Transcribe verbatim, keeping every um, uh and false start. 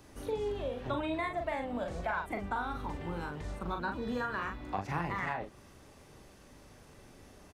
ตรงนี้น่าจะเป็นเหมือนกับเซ็นเตอร์ของเมืองสำหรับนักท่องเที่ยวนะอ๋อใช่ใช่